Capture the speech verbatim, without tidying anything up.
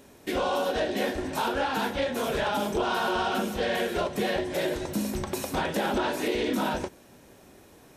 Habrá quien no le aguante los pies, más llamas y más.